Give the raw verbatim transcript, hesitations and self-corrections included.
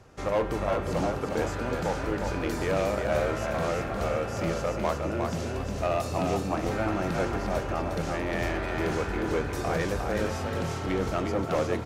Proud to have some of the best corporates in India as our uh, C S R partners. Uh, हम लोग Mahindra and Mahindra के साथ काम कर रहे हैं. We are working with I L F S. We have done some projects